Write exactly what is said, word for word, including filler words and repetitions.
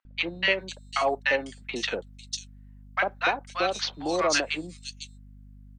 indent outent feature. But that works more on the in